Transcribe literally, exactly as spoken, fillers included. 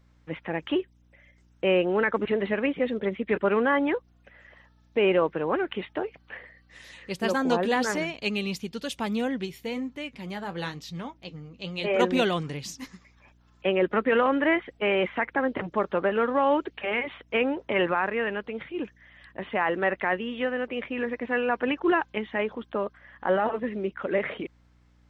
de estar aquí, en una comisión de servicios, en principio por un año, pero, pero bueno, aquí estoy. Estás dando clase una... en el Instituto Español Vicente Cañada Blanch, ¿no? En, en el en, propio Londres. En el propio Londres, eh, exactamente en Portobello Road, que es en el barrio de Notting Hill. O sea, el mercadillo de Notting Hill, ese que sale en la película, es ahí justo al lado de mi colegio.